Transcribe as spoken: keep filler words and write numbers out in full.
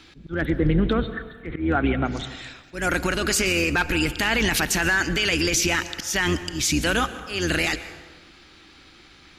Dura siete minutos, que se lleva bien, vamos. Bueno, recuerdo que se va a proyectar en la fachada de la iglesia San Isidoro el Real.